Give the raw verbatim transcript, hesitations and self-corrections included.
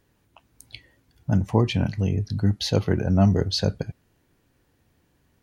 Unfortunately, the group suffered a number of setbacks.